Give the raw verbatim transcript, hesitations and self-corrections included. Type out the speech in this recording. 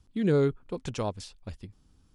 You know, Doctor Jarvis, I think.